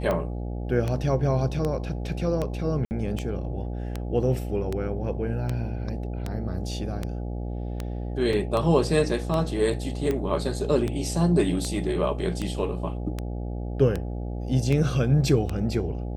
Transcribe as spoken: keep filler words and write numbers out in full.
跳了。对，他跳票，他跳到他他跳到跳到明年去了，我我都服了，我我我原来还还还蛮期待的。对，然后我现在才发觉 G T A 五好像是二零一三的游戏，对吧？我没有记错的话。对，已经很久很久了。